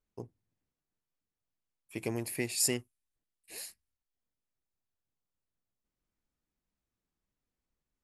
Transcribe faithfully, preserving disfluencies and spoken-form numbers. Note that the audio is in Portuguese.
Fica muito fixe, sim.